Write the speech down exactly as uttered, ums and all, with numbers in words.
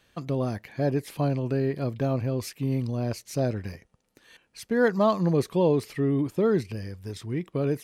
Mont du Lac had its final day of downhill skiing last Saturday. Spirit Mountain was closed through Thursday of this week, but its